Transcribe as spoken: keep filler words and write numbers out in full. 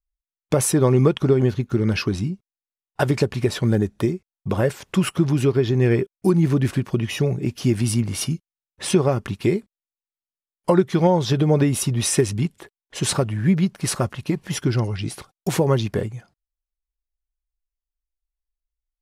passer dans le mode colorimétrique que l'on a choisi, avec l'application de la netteté. Bref, tout ce que vous aurez généré au niveau du flux de production et qui est visible ici sera appliqué. En l'occurrence, j'ai demandé ici du seize bits. Ce sera du huit bits qui sera appliqué puisque j'enregistre au format JPEG.